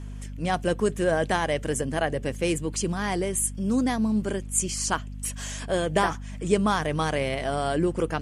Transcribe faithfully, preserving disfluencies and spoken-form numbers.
Mi-a plăcut tare prezentarea de pe Facebook și mai ales nu ne-am îmbrățișat. Da, da. E mare, mare lucru ca